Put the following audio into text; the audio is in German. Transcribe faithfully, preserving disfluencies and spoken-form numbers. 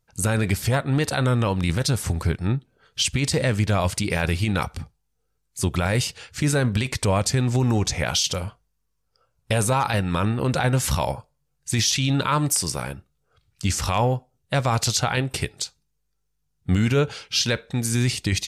seine Gefährten miteinander um die Wette funkelten, spähte er wieder auf die Erde hinab. Sogleich fiel sein Blick dorthin, wo Not herrschte. Er sah einen Mann und eine Frau. Sie schienen arm zu sein. Die Frau erwartete ein Kind. Müde schleppten sie sich durch